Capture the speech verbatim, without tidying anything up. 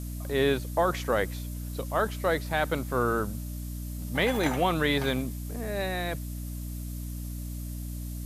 is arc strikes. So arc strikes happen for mainly one reason, eh,